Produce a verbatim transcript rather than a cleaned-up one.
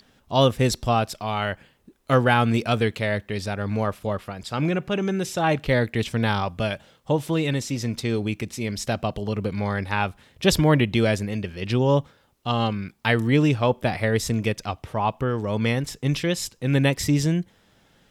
all of his plots are around the other characters that are more forefront. So I'm going to put him in the side characters for now, but hopefully in a season two, we could see him step up a little bit more and have just more to do as an individual. Um, I really hope that Harrison gets a proper romance interest in the next season.